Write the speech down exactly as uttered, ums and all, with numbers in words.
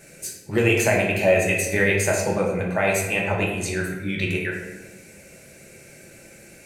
really exciting because it's very accessible both in the price and probably easier for you to get your